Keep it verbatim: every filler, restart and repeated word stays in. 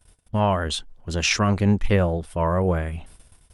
Mars was a shrunken pill far away.